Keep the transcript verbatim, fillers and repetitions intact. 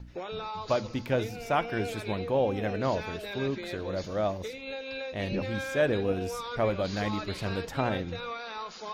But because soccer is just one goal, you never know if there's flukes or whatever else. And he said it was probably about ninety percent of the time